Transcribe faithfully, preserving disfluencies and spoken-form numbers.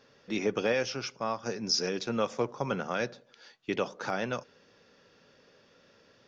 Die hebräische Sprache in seltener Vollkommenheit, jedoch keine